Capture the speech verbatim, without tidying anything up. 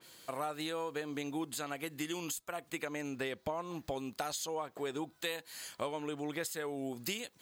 Ràdio, benvinguts en aquest dilluns pràcticament de pont, pontasso, aqueducte, o com li volguéssiu dir.